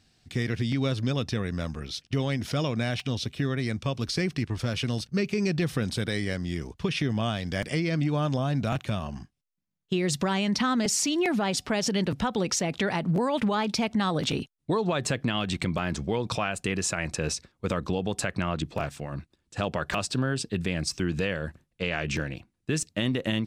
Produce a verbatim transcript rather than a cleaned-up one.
cater to U S military members. Join fellow national security and public safety professionals making a difference at A M U. Push your mind at A M U online dot com. Here's Brian Thomas, Senior Vice President of Public Sector at Worldwide Technology. Worldwide Technology combines world-class data scientists with our global technology platform to help our customers advance through their A I journey. This end-to-end